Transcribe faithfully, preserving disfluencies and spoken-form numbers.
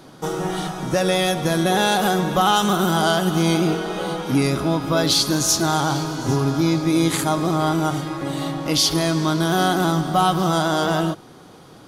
دل دل بامردی یه خوب پشت سر بردی بی خبر عشق منم ببر